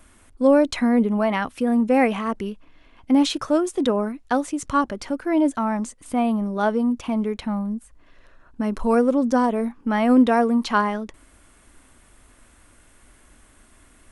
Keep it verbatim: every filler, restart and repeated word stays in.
Laura turned and went out feeling very happy, and as she closed the door, Elsie's papa took her in his arms, saying in loving, tender tones, "My poor little daughter, my own darling child."